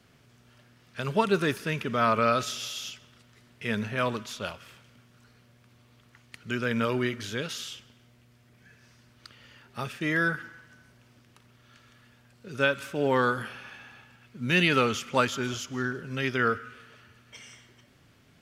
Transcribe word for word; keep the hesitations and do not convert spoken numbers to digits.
And what do they think about us in hell itself? Do they know we exist? I fear that for many of those places, we're neither